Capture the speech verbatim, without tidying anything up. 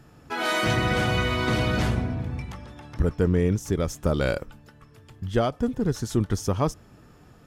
ප්‍රථමයෙන් සිරස්තල ජාත්‍යන්තර සිසුන්ට සහ